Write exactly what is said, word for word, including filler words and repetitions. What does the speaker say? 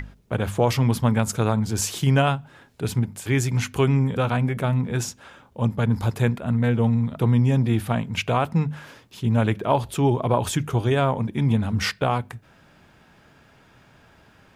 Bei der Forschung muss man ganz klar sagen, es ist China, das mit riesigen Sprüngen da reingegangen ist. Und bei den Patentanmeldungen dominieren die Vereinigten Staaten. China legt auch zu, aber auch Südkorea und Indien haben stark